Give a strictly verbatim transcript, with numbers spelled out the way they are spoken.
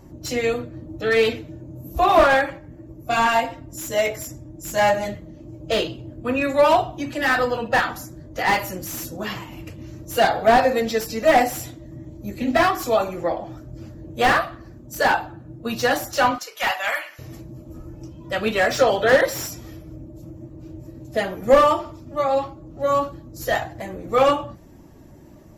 two, three, four, five, six, seven, eight. When you roll, you can add a little bounce to add some swag. So rather than just do this, you can bounce while you roll. Yeah? So we just jump together, then we do our shoulders, then we roll, roll, roll, step, and we roll,